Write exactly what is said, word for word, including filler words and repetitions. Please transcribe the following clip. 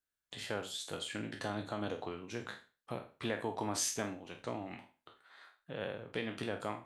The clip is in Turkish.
şarj istasyonu, bir tane kamera koyulacak. Plaka okuma sistemi olacak, tamam mı? Ee, benim plakam